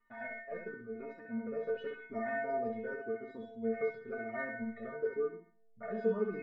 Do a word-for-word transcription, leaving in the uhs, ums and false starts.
حياة المدرسة كمدرسة بشكل عام بقى، واجبات وحصص وحصة الألعاب والكلام ده كله، بحس إن هو